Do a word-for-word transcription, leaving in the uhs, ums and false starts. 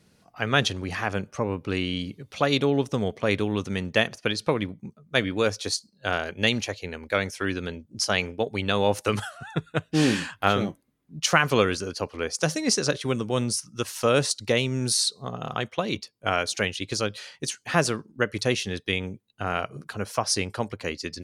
I imagine we haven't probably played all of them or played all of them in depth, but it's probably maybe worth just uh, name-checking them, going through them and saying what we know of them. mm, um, sure. Traveller is at the top of the list. I think this is actually one of the ones, the first games uh, I played, uh, strangely, because it has a reputation as being uh, kind of fussy and complicated.